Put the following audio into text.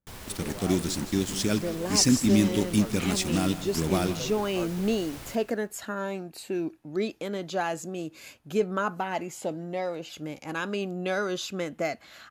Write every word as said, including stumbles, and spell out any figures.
territorios de sentido social y sentimiento internacional global. Taking the time to re-energize me, give my body some nourishment, and I mean nourishment that